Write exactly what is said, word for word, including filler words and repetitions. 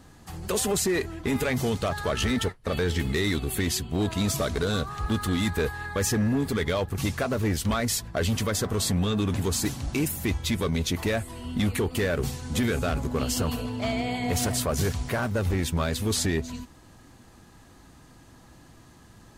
Então, se você entrar em contato com a gente através de e-mail, do Facebook, Instagram, do Twitter, vai ser muito legal, porque cada vez mais a gente vai se aproximando do que você efetivamente quer. E o que eu quero, de verdade, do coração, é satisfazer cada vez mais você.